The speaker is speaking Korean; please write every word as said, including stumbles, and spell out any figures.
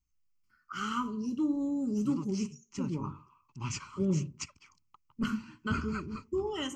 아, 우도, 우도 우도 거기 진짜 진짜 좋아. 좋아. 맞아. 어. 진짜 좋아. 나 그 우도에서